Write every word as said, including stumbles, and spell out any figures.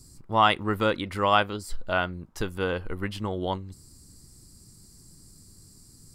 like revert your drivers um, to the original ones.